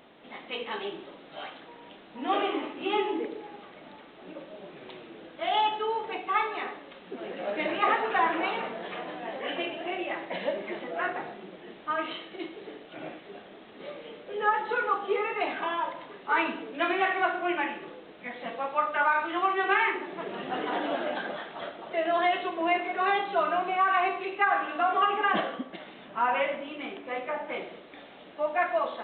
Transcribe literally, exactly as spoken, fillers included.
El afectamento. No me entiendes. ¡Eh, tú, pestaña! ¿Querrías ayudarme? ¿De seria? ¿De qué se trata? Ay, Nacho no quiere dejar. Ay, no me digas que vas con el marido, que se fue por trabajo y no volvió más. ¿Qué no has hecho, mujer? ¿Qué no has hecho? No me hagas explicarlo, vamos al grano. A ver, dime, ¿qué hay que hacer? Poca cosa.